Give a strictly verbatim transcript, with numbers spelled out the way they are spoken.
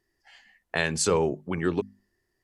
And so when you're looking